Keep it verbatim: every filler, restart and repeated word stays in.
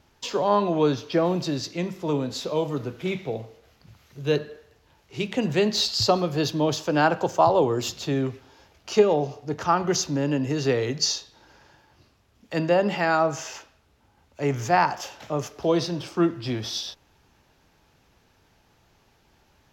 strong was Jones's influence over the people that he convinced some of his most fanatical followers to kill the congressman and his aides, and then have a vat of poisoned fruit juice